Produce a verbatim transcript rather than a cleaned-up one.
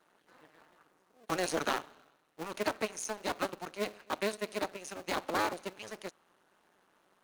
Non é verdade? Uno queda pensando e falando, porque a vez de queda pensando de falar, você pensa que